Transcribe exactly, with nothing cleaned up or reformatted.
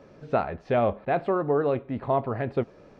side. So that's sort of where like the comprehensive